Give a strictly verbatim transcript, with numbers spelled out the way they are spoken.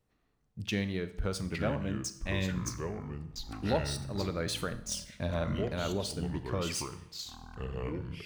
journey of personal journey development of personal and development lost and a lot of those friends. Um, and I lost them because um,